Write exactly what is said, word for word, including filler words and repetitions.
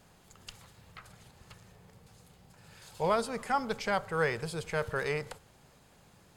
Well, as we come to chapter eight, this is chapter eight,